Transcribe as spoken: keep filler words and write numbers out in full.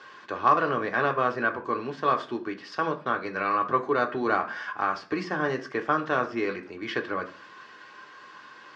Do Havranovej anabázy napokon musela vstúpiť samotná generálna prokuratúra a sprísahanecké fantázie elitných vyšetrovateľov.